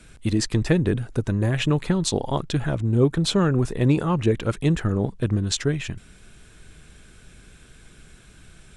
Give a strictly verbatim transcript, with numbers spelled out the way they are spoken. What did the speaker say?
It is contended that the National Council ought to have no concern with any object of internal administration.